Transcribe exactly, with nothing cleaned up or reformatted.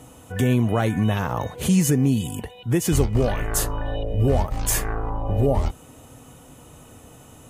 Game right now. He's a need. This is a want. Want. Want.